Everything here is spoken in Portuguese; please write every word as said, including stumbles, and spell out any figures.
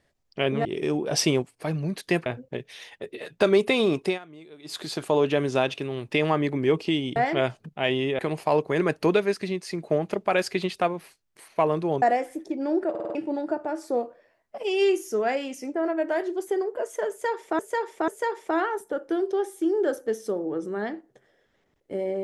É, E não- aí, eu, assim, eu, faz muito tempo. É, é, é, é, também tem, tem amigo, isso que você falou de amizade, que não tem um amigo meu que, é, é, aí é que eu não falo com ele, mas toda vez que a gente se encontra, parece que a gente tava f- falando ontem. parece que nunca, o tempo nunca passou. É isso, é isso. Então, na verdade, você nunca se, se afasta, se afasta, se afasta tanto assim das pessoas, né?